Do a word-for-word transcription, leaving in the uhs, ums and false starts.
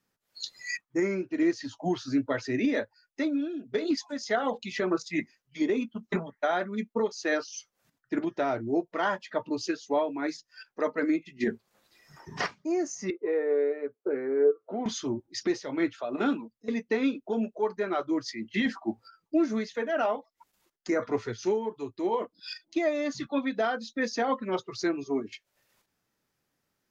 Dentre esses cursos em parceria, tem um bem especial que chama-se Direito Tributário e Processo Tributário, ou Prática Processual, mais propriamente dito. Esse é, é, curso, especialmente falando, ele tem como coordenador científico um juiz federal, que é professor, doutor, que é esse convidado especial que nós trouxemos hoje.